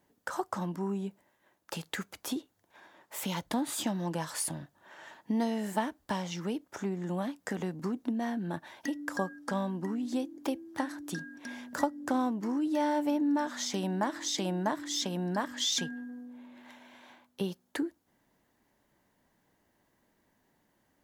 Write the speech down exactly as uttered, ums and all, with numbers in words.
Croquembouille, t'es tout petit? Fais attention, mon garçon. Ne va pas jouer plus loin que le bout de ma main. Et Croquembouille était parti. Croquembouille avait marché, marché, marché, marché. Et tout